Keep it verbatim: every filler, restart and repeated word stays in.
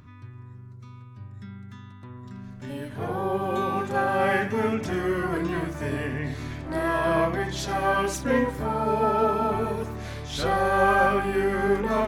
Behold, I will do a new thing, now it shall spring forth. Shall you not